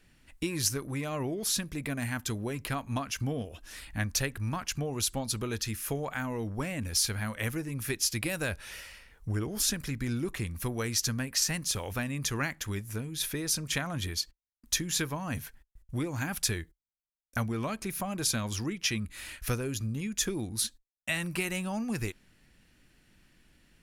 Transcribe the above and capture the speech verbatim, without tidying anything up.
is that we are all simply going to have to wake up much more and take much more responsibility for our awareness of how everything fits together. We'll all simply be looking for ways to make sense of and interact with those fearsome challenges. To survive, we'll have to. And we'll likely find ourselves reaching for those new tools and getting on with it.